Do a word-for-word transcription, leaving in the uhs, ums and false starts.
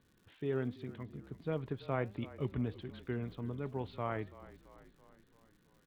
fear instinct on the Conservative side, the openness to experience on the Liberal side,